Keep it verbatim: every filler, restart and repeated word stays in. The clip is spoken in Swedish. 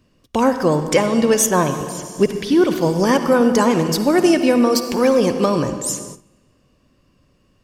Sparkle down to its nines with beautiful lab-grown diamonds worthy of your most brilliant moments.